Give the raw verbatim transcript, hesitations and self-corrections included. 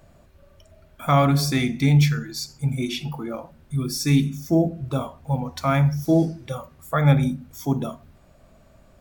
How to say dangerous in Haitian Creole. You will say faux dent. One more time, faux dent. Finally, faux dent.